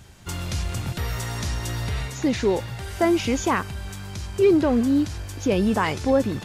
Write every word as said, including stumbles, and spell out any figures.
次数三十下。运动一：简易版波比。